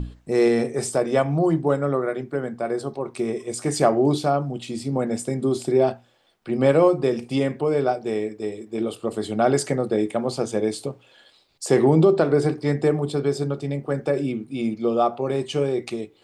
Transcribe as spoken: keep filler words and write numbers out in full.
Eh, estaría muy bueno lograr implementar eso porque es que se abusa muchísimo en esta industria, primero del tiempo de, la, de, de- de los profesionales que nos dedicamos a hacer esto. Segundo, tal vez el cliente muchas veces no tiene en cuenta y, y lo da por hecho de que